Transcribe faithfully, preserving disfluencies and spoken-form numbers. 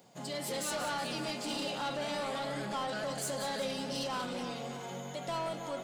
जैसे वादी में थी अब है और अनंत काल को सदा रहेंगी। आमीन। पिता और पुत्र